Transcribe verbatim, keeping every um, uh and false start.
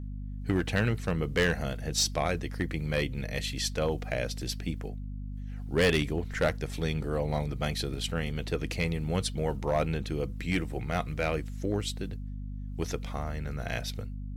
who returning from a bear hunt had spied the creeping maiden as she stole past his people. Red Eagle tracked the fleeing girl along the banks of the stream until the canyon once more broadened into a beautiful mountain valley forested with the pine and the aspen.